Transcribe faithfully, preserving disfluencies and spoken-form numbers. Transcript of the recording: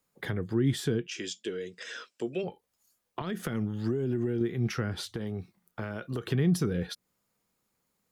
kind of research he's doing. But what I found really, really interesting uh, looking into this